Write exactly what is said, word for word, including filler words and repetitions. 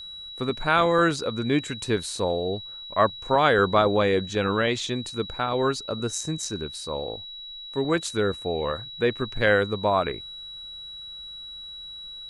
For the powers of the nutritive soul are prior by way of generation to the powers of the sensitive soul, for which therefore they prepare the body.